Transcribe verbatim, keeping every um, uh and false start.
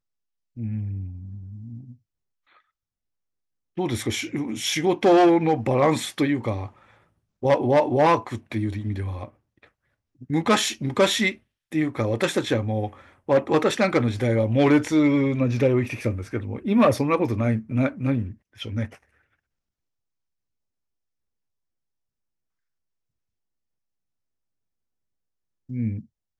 うん。どうですかし、仕事のバランスというか、ワ、ワ、ワークっていう意味では、昔、昔っていうか、私たちはもう、わ、私なんかの時代は猛烈な時代を生きてきたんですけども、今はそんなことない、な、ないんでしょうね。うん。